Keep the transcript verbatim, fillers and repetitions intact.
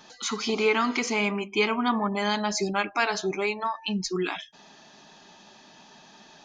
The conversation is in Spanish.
sugirieron que se emitiera una moneda nacional para su reino insular.